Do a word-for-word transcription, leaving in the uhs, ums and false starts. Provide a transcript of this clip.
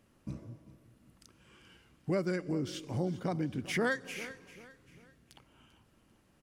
Whether it was homecoming to church,